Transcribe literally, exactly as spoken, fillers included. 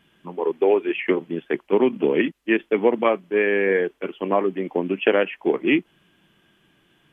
numărul douăzeci și opt din sectorul doi. Este vorba de personalul din conducerea școlii.